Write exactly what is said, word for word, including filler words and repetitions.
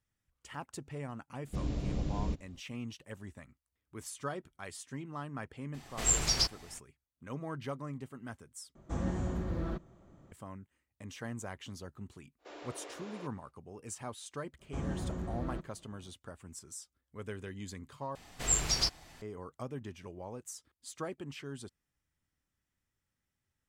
Tap to Pay on iPhone came along and changed everything. With Stripe, I streamlined my payment process effortlessly. No more juggling different methods. iPhone and transactions are complete. What's truly remarkable is how Stripe caters to all my customers' preferences. Whether they're using card or other digital wallets, Stripe ensures a